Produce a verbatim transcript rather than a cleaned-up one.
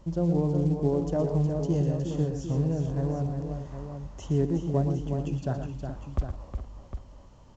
中国民国交通界人士，曾任台湾铁路管理局局长。